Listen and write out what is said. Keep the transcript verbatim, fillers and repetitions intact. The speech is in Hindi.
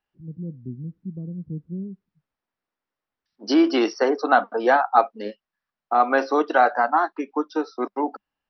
मतलब बिजनेस के बारे में सोच रहे हो? जी जी, सही सुना भैया आपने। अ, मैं सोच रहा था ना कि कुछ शुरू